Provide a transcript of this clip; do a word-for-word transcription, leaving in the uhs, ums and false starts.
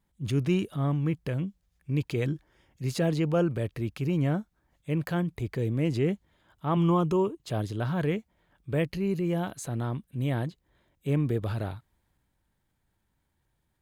ᱡᱩᱫᱤ ᱟᱢ ᱢᱤᱫᱴᱟᱝ ᱱᱤᱠᱮᱞ ᱨᱤᱪᱟᱨᱡᱮᱵᱚᱞ ᱵᱮᱴᱟᱨᱤ ᱠᱤᱨᱤᱧᱟ, ᱮᱱᱠᱷᱟᱱ ᱴᱷᱤᱠᱟᱹᱭ ᱢᱮ ᱡᱮ ᱟᱢ ᱱᱚᱣᱟ ᱫᱚ ᱪᱟᱨᱡ ᱞᱟᱦᱟᱨᱮ ᱵᱮᱴᱟᱨᱤ ᱨᱮᱭᱟᱜ ᱥᱟᱱᱟᱢ ᱱᱮᱭᱟᱫ ᱮᱢ ᱵᱮᱵᱷᱟᱨᱟ ᱾